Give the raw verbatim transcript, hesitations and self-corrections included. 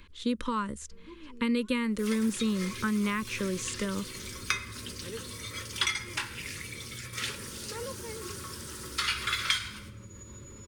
She paused, and again the room seemed unnaturally still.